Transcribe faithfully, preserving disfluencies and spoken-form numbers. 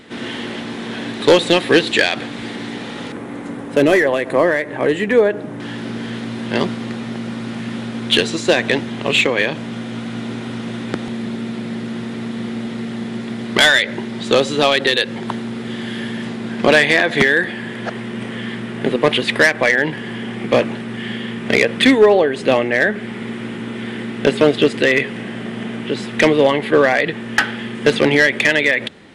Close enough for this job. So I know you're like, alright, how did you do it? Well, just a second, I'll show you. Alright, so this is how I did it. What I have here is a bunch of scrap iron, but I got two rollers down there. This one's just a, just comes along for the ride. This one here I kind of got